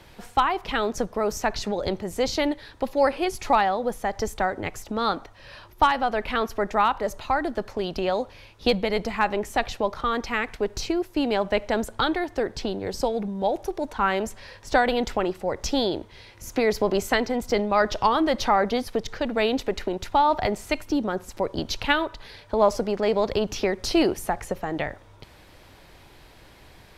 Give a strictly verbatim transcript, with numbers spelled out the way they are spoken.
Five counts of gross sexual imposition before his trial was set to start next month. Five other counts were dropped as part of the plea deal. He admitted to having sexual contact with two female victims under thirteen years old multiple times starting in twenty fourteen. Spears will be sentenced in March on the charges, which could range between twelve and sixty months for each count. He'll also be labeled a Tier two sex offender.